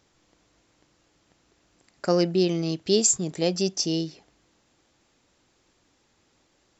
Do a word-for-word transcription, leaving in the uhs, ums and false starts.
колыбельные песни для детей